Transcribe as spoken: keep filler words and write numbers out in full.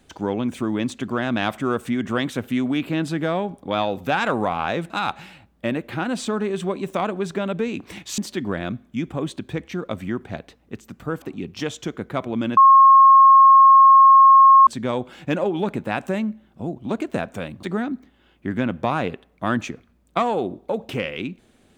Scrolling through Instagram after a few drinks a few weekends ago? Well, that arrived. Ah, and it kind of sort of is what you thought it was going to be. Instagram, you post a picture of your pet. It's the perf that you just took a couple of minutes ago. And oh, look at that thing. Oh, look at that thing. Instagram, you're going to buy it, aren't you? Oh, okay.